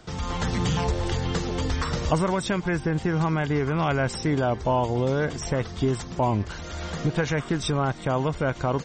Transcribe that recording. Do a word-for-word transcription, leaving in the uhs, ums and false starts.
Azərbaycan Prezidenti İlham Əliyevin ailəsi ilə bağlı səkkiz bank, mütəşəkkil cinayətkarlıq və korrupsiya